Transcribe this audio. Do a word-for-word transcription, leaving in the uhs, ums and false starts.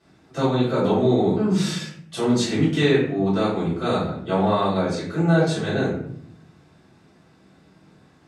보니까 너무 음. 저는 재밌게 보다 보니까 영화가 이제 끝날 쯤에는